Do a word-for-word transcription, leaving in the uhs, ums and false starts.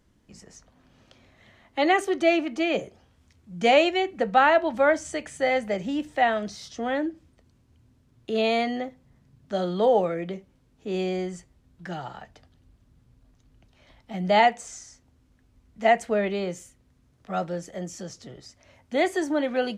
Jesus. And that's what David did. David, the Bible, verse six says that he found strength in the Lord his God. And that's that's where it is, brothers and sisters. This is when it really